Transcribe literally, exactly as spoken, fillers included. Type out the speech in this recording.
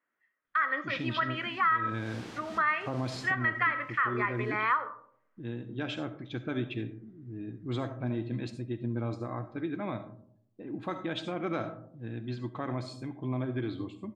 อ่านหนังสือพิมพ์วันนี้หรือยังรู้ไหมเรื่องนั้นกลายเป็นข่าวใหญ่ไปแล้ว Yaş arttıkça tabii ki uzaktan eğitim, esnek eğitim biraz daha artabilir ama ufak yaşlarda da biz bu karma sistemi kullanabiliriz dostum.